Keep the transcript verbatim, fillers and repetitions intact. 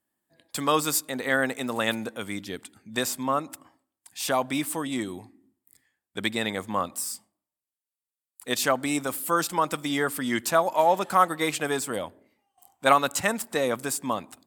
to Moses and Aaron in the land of Egypt, "This month shall be for you the beginning of months. It shall be the first month of the year for you. Tell all the congregation of Israel that on the tenth day of this month